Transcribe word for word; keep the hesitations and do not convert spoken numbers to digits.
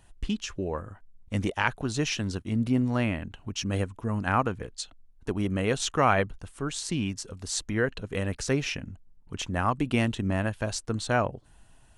Peach War, and the acquisitions of Indian land which may have grown out of it, that we may ascribe the first seeds of the spirit of annexation, which now began to manifest themselves.